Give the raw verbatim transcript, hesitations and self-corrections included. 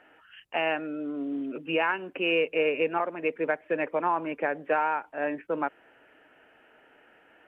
ehm, di anche eh, enorme deprivazione economica già eh, insomma